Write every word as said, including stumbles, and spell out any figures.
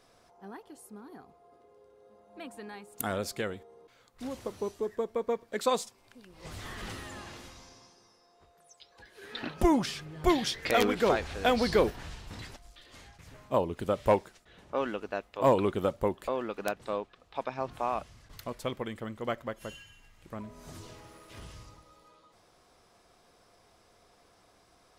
I like your smile. Makes a nice. Ah, that's scary. Whoop, whoop, whoop, whoop, whoop, whoop, whoop. Exhaust. Boosh, boosh, okay, and we go, and we go. Oh, look at that poke. Oh, look at that poke. Oh, look at that poke. Oh, look at that poke. Pop a health pot. Oh, teleport incoming. Go back, go back, back. Keep running.